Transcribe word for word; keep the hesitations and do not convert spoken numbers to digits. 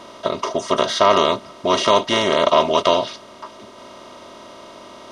等匍匐的砂轮磨削边缘而磨刀。